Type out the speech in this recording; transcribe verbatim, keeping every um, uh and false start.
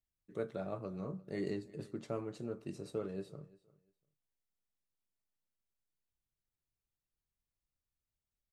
tipo de trabajos, ¿no? He, he- he escuchado muchas noticias sobre eso.